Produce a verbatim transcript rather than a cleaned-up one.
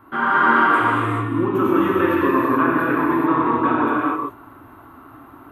Muchos oyentes conocerán este momento con Carlos